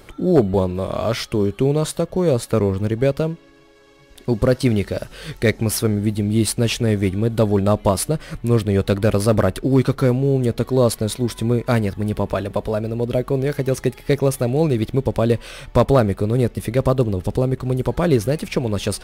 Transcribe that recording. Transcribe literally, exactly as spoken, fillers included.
Оба-на, а что это у нас такое? Осторожно, ребята. У противника, как мы с вами видим, есть ночная ведьма, это довольно опасно, нужно ее тогда разобрать. Ой, какая молния-то классная, слушайте, мы... А, нет, мы не попали по пламенному дракону, я хотел сказать, какая классная молния, ведь мы попали по пламику, но нет, нифига подобного, по пламику мы не попали, и знаете, в чем у нас сейчас